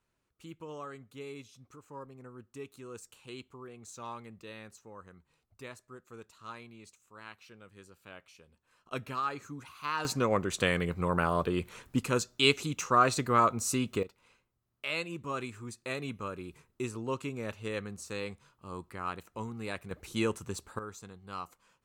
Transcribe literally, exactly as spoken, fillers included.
People are engaged in performing in a ridiculous capering song and dance for him, desperate for the tiniest fraction of his affection. A guy who has no understanding of normality, because if he tries to go out and seek it, anybody who's anybody is looking at him and saying, oh God, if only I can appeal to this person enough,